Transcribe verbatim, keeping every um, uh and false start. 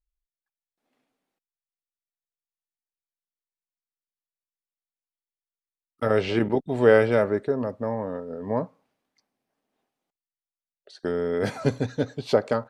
Euh, j'ai beaucoup voyagé avec eux maintenant, euh, moins, parce que chacun,